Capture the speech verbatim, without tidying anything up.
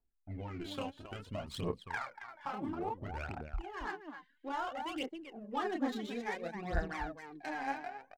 I'm going to self-defense mode. So how, how do we work with that? Yeah. Well, I think, I think one of the questions you had was more around uh,